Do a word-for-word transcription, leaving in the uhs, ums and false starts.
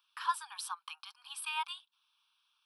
cousin or something, didn't he, Sadie?